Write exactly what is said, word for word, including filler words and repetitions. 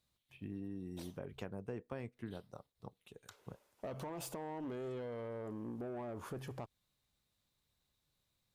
Puis ben, le Canada n'est pas inclus là-dedans. Donc, euh, ouais. Euh, pour l'instant, mais euh, bon, euh, vous faites toujours partie.